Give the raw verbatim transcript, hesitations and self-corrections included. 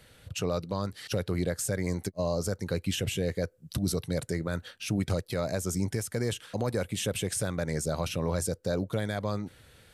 kapcsolatban. Sajtóhírek szerint az etnikai kisebbségeket túlzott mértékben sújthatja ez az intézkedés. A magyar kisebbség szembenézze hasonló helyzettel Ukrajnában.